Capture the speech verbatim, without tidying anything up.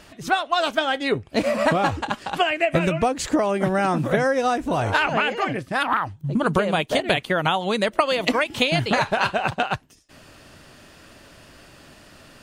Smell, what does it smell like you? Wow. And the bugs crawling around, very lifelike. Oh, my yeah. goodness. I'm going to bring my kid back here on Halloween. They probably have great candy.